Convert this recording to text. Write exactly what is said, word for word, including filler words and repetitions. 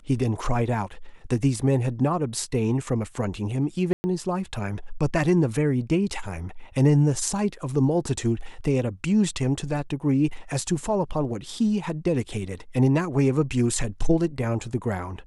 He then cried out that these men had not abstained from affronting him even in his lifetime, but that in the very daytime, and in the sight of the multitude, they had abused him to that degree as to fall upon what he had dedicated, and in that way of abuse had pulled it down to the ground.